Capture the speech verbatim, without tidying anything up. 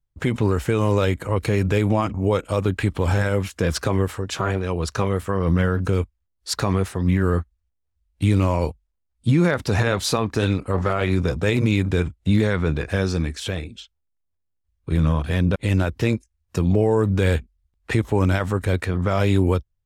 people are feeling like, okay, they want what other people have that's coming from China, what's coming from America, it's coming from Europe. You know, you have to have something or value that they need that you have as an exchange, you know, and, and I think the more that people in Africa can value what